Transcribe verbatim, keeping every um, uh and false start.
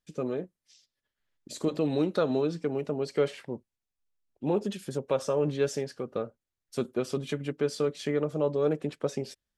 também. Escuto muita música, muita música. Eu acho, tipo, muito difícil eu passar um dia sem escutar. Sou- Eu sou do tipo de pessoa que chega no final do ano e que, tipo assim,